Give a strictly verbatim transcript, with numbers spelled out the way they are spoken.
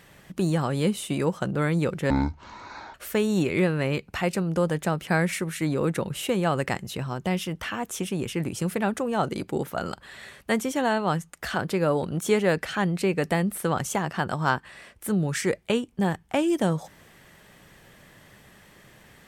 必要。也许有很多人有着非议，认为拍这么多的照片是不是有一种炫耀的感觉哈？但是它其实也是旅行非常重要的一部分了。那接下来往看这个，我们接着看这个单词往下看的话，字母是 A， 那 A 的